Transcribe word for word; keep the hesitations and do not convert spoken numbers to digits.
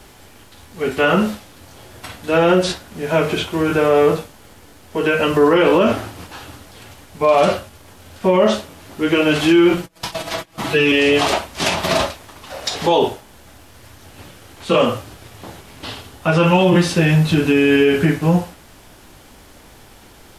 we're done. Then you have to screw it out for the umbrella. But first we're gonna do the bulb. So, as I'm always saying to the people,